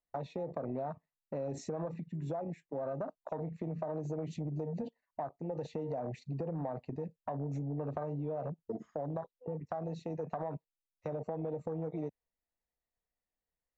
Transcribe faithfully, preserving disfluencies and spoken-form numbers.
Ben şey yaparım ya. E, sinema fikri güzelmiş bu arada. Komik film falan izlemek için gidilebilir. Aklıma da şey gelmişti. Giderim markete. Abur cuburları falan yiyorum. Ondan sonra bir tane şey de tamam. Telefon telefon yok.